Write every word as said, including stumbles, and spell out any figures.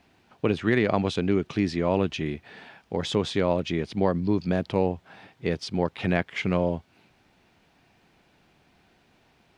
what is really almost a new ecclesiology or sociology. It's more movemental, it's more connectional.